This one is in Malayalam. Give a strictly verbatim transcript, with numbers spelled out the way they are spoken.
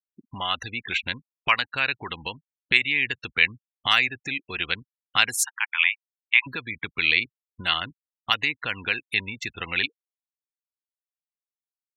മാധവി കൃഷ്ണൻ, പണക്കാര കുടുംബം, പെരിയയിടത്ത് പെൺ, ആയിരത്തിൽ ഒരുവൻ, അരസ കട്ടളை, എങ്ക വീട്ടുപിള്ളை, ഞാൻ, അതേ കൺകൾ എന്നീ ചിത്രങ്ങളിൽ